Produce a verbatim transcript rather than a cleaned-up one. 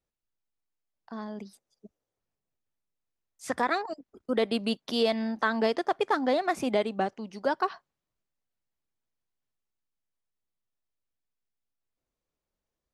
Alicia. Sekarang udah dibikin tangga itu, tapi tangganya masih dari batu juga kah?